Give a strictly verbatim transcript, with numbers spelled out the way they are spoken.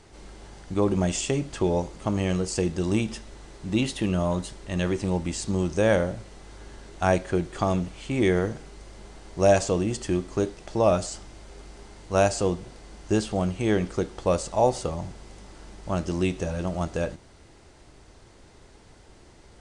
go to my shape tool, come here and let's say delete these two nodes and everything will be smooth there. I could come here, lasso these two, click plus, lasso this one here and click plus also. I want to delete that, I don't want that.